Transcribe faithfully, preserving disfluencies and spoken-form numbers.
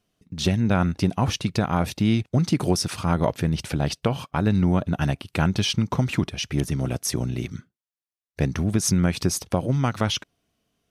Gendern, den Aufstieg der AfD und die große Frage, ob wir nicht vielleicht doch alle nur in einer gigantischen Computerspielsimulation leben. Wenn du wissen möchtest, warum Mark Waschke